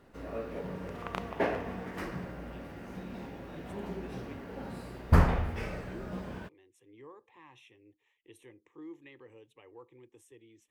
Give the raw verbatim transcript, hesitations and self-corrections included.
And your passion is to improve neighborhoods by working with the city's